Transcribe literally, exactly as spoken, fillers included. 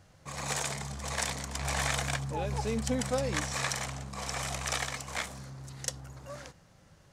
You don't seem too phased.